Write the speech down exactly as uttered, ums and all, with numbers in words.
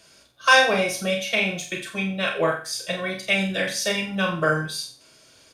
Highways may change between networks and retain their same numbers.